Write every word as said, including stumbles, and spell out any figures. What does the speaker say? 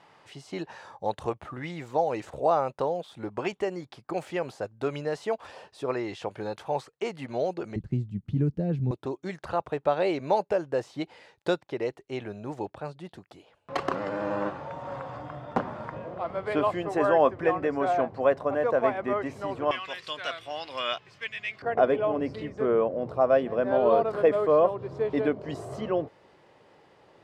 Difficile. Entre pluie, vent et froid intense, le Britannique confirme sa domination sur les championnats de France et du monde. Maîtrise du pilotage, moto ultra préparée et mental d'acier, Todd Kellett est le nouveau prince du Touquet. Ce fut une saison pleine d'émotions, pour être honnête, avec des décisions importantes à prendre. Avec mon équipe, on travaille vraiment très fort et depuis si longtemps.